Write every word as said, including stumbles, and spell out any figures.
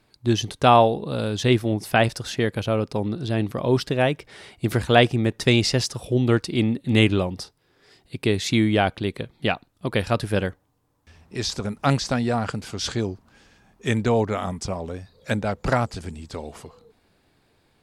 Dus in totaal uh, zevenhonderdvijftig circa zou dat dan zijn voor Oostenrijk, in vergelijking met tweeënzestighonderd in Nederland. Ik uh, zie u ja klikken. Ja, oké, okay, gaat u verder. Is er een angstaanjagend verschil in dodenaantallen en daar praten we niet over.